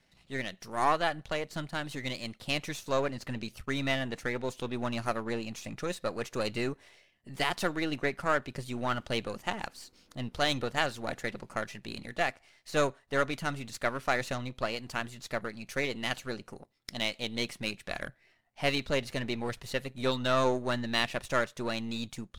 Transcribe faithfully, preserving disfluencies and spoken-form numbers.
You're going to draw that and play it sometimes. You're going to Incanter's Flow it, and it's going to be three mana, and the tradable will still be one you'll have a really interesting choice about. Which do I do? That's a really great card because you want to play both halves. And playing both halves is why a tradable card should be in your deck. So there will be times you discover Fire Sale and you play it, and times you discover it and you trade it, and that's really cool. And it, it makes Mage better. Heavy plate is going to be more specific. You'll know when the matchup starts, do I need to